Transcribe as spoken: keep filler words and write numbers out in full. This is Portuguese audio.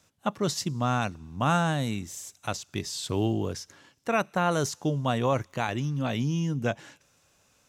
aproximar mais as pessoas, tratá-las com maior carinho ainda,